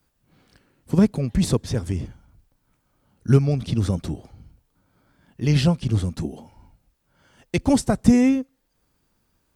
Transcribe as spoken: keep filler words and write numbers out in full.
Il faudrait qu'on puisse observer le monde qui nous entoure, les gens qui nous entourent, et constater